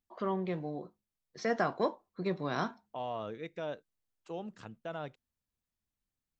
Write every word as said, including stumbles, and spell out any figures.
그런 게 뭐, 세다고? 그게 뭐야? 어, 그러니까 좀 간단하게